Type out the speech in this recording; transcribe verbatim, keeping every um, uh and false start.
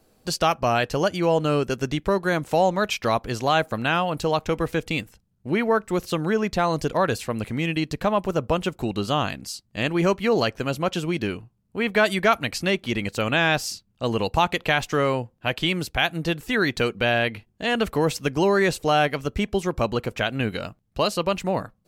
To stop by to let you all know that the Deprogram Fall Merch Drop is live from now until October fifteenth. We worked with some really talented artists from the community to come up with a bunch of cool designs, and we hope you'll like them as much as we do. We've got Ugopnik Snake eating its own ass, a little pocket Castro, Hakeem's patented Theory tote bag, and of course the glorious flag of the People's Republic of Chattanooga, plus a bunch more.